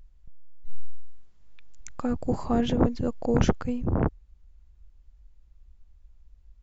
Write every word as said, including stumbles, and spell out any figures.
как ухаживать за кошкой